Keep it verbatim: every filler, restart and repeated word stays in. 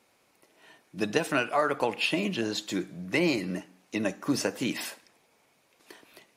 The definite article changes to den in accusative.